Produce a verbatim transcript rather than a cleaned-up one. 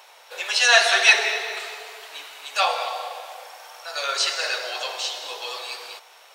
你们现在随便，你你到那个现在的国中，西部的国中，你